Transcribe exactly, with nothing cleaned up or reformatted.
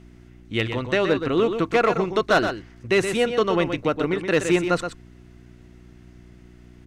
Y el conteo del producto que arrojó un total de ciento noventa y cuatro mil trescientas